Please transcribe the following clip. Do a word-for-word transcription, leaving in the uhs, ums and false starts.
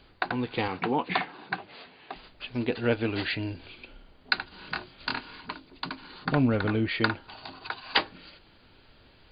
on the counter watch. See if I can get the revolution. One revolution.